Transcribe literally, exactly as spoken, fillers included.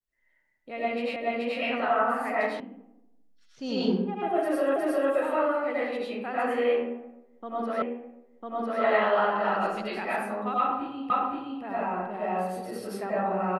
E aí a gente, a gente entra lá no site. Sim. E a professora, a professora foi falando o que a gente tinha que fazer. Vamos olhar, vamos olhar lá a explicação copy para as pessoas que estavam lá